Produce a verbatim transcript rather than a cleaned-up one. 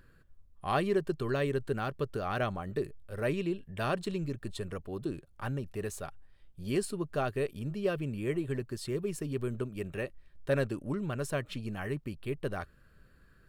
ஆயிரத்து தொள்ளாயிரத்து நாற்பத்து ஆறாம் ஆண்டு ரயிலில் டார்ஜிலிங்கிற்குச் சென்றபோது அன்னை தெரசா, இயேசுவுக்காக இந்தியாவின் ஏழைகளுக்கு சேவை செய்ய வேண்டும் என்ற தனது உள்மனசாட்சியின் அழைப்பைக் கேட்டதாகக்